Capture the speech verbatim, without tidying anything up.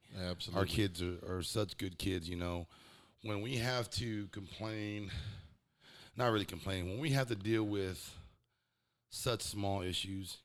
Absolutely. Our kids are, are such good kids, you know. When we have to complain, not really complain, when we have to deal with such small issues,